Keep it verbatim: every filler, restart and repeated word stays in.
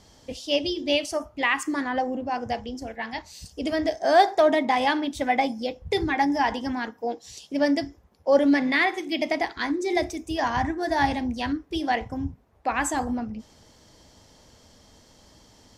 Heavy waves of பிளாஸ்மானால உருவாகுது அப்படின்னு சொல்கிறாங்க. இது வந்து ஏர்த்தோட டயாமீட்டரை விட எட்டு மடங்கு அதிகமாக இருக்கும். இது வந்து ஒரு மணி நேரத்துக்கு கிட்டத்தட்ட அஞ்சு லட்சத்தி அறுபதாயிரம் எம்பி வரைக்கும் பாஸ் ஆகும் அப்படி